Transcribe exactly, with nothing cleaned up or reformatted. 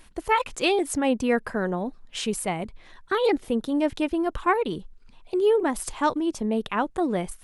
"The fact is, my dear Colonel," she said, "I am thinking of giving a party, and you must help me to make out the list."